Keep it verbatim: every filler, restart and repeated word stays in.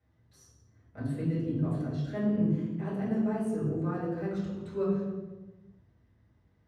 Man findet ihn oft an Stränden. Er hat eine weiße, ovale Kalkstruktur